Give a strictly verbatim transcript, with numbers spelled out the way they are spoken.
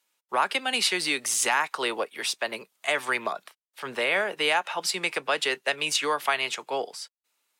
Rocket Money shows you exactly what you're spending every month. From there, the app helps you make a budget that meets your financial goals.